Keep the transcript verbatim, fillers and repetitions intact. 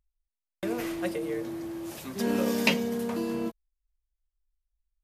I can hear it.